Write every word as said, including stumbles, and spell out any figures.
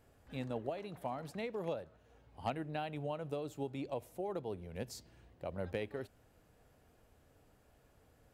in the Whiting Farms neighborhood. one hundred ninety-one of those will be affordable units. Governor Baker